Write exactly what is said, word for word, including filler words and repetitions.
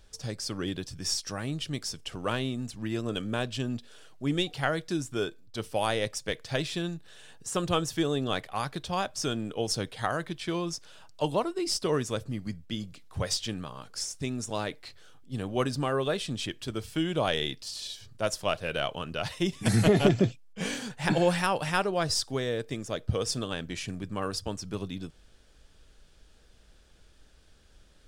It takes the reader to this strange mix of terrains, real and imagined. We meet characters that defy expectation, sometimes feeling like archetypes and also caricatures. A lot of these stories left me with big question marks. Things like, you know, what is my relationship to the food I eat? That's Flathead out one day. how, or how, how do I square things like personal ambition with my responsibility to